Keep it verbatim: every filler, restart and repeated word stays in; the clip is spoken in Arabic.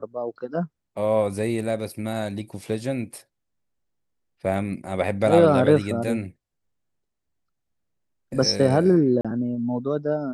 بقى وكده. اه زي لعبة اسمها ليج اوف ليجند. فاهم، انا بحب العب ايوه اللعبة دي عارفها عارف. جدا. بس هل آه، ال- يعني الموضوع ده